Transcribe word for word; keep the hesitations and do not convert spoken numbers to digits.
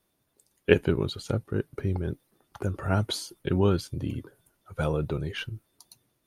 If it was a separate payment, then perhaps it was indeed a valid donation.